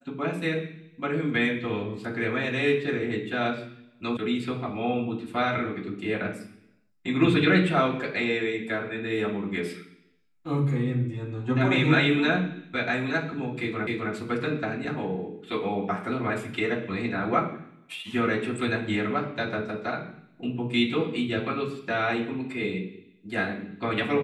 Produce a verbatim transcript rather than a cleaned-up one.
Tú puedes hacer varios inventos, o sea, crema de leche, le echas, no, chorizo, jamón, butifarra, lo que tú quieras. Incluso yo le he echado ca- eh, carne de hamburguesa. Ok, entiendo. Yo, por También hay ejemplo, una, hay una como que con, que con la sopa instantánea o, so- o pasta normal si quieres, pones en agua. Yo le echo fue unas hierbas, ta, ta, ta, ta, un poquito, y ya cuando está ahí como que, ya, cuando ya